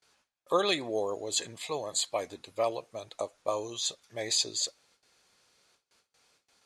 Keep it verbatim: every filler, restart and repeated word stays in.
Early war was influenced by the development of bows, maces.